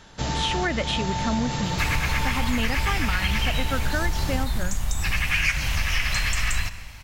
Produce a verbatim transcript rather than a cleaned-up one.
sure that she would come with me, but had made up my mind that if her courage failed her,